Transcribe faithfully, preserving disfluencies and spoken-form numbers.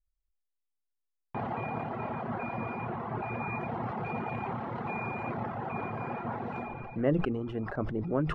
Medican Engine Company one